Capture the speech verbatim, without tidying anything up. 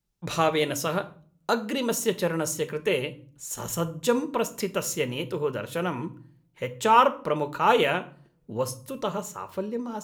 भावेन सह अग्रिमस्य चरणस्य कृते ससज्जं प्रस्थितस्य नेतुः दर्शनं एच् आर् प्रमुखाय वस्तुतः साफल्यम् आसीत्।